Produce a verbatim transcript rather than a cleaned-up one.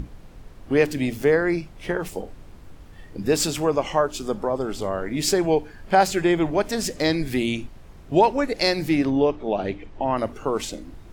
We have to be very careful. And this is where the hearts of the brothers are. You say, well, Pastor David, what does envy, what would envy look like on a person?